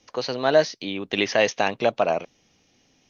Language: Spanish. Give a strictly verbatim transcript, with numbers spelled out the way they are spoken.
cosas malas y utiliza esta ancla para